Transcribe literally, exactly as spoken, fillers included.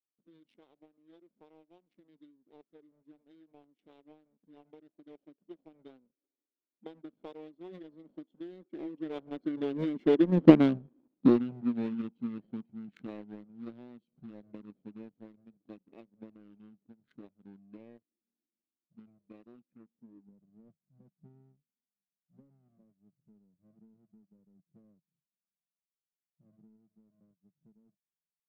به شعبانیه رو فراوان شنیده بود. آخرین جمعه ماه شعبان پیامبر خدا خطبه خوندن. من به فرازهایی از این خطبه که اوج رحمت الهی اشاره میکنم. در این روایت خطبه شعبانیه هست پیامبر خدا فرمود قد اقبل الیکم شهر الله بالبرکة والرحمة والمغفرة. همراه با برکت، همراه با مغفرت